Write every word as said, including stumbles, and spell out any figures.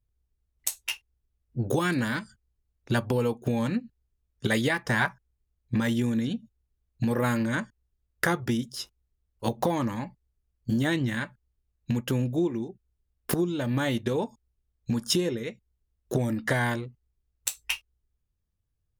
gwana, labolo kwon, layata, mayuni, muranga, kabic, okono, nyanya, mutungulu, pul lamaido, mucele, kwon kal.